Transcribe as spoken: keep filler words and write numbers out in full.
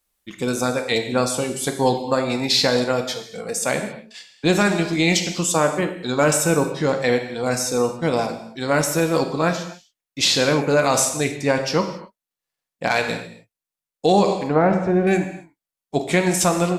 Ülkede zaten enflasyon yüksek olduğundan yeni iş yerleri açılmıyor vesaire. Bir de zaten nüfus, genç nüfus harbi üniversiteler okuyor. Evet, üniversiteler okuyor da üniversitelerde okunan işlere bu kadar aslında ihtiyaç yok. Yani o üniversitelerin okuyan insanların